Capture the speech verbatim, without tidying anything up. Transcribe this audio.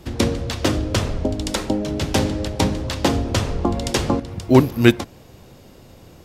Und mit